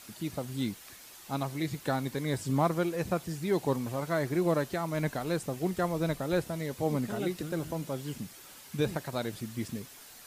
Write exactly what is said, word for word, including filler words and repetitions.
εκεί θα βγει. Αναβλήθηκαν οι ταινίες της Marvel, ε, θα τις δει ο κόσμος αργά ή γρήγορα και άμα είναι καλές θα βγουν και άμα δεν είναι καλές θα είναι οι επόμενοι καλοί και τέλος πάντων θα ζήσουν. Δεν θα καταρρεύσει η Disney.